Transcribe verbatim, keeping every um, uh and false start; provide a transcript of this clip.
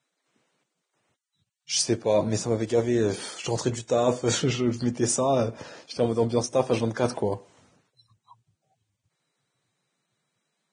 Je sais pas, mais ça m'avait gavé. euh, Je rentrais du taf, je, je mettais ça, euh, j'étais en mode ambiance taf à vingt-quatre quoi.